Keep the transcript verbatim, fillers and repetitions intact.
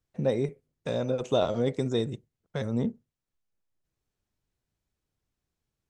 احنا ايه آه، نطلع اماكن زي دي، فاهمني؟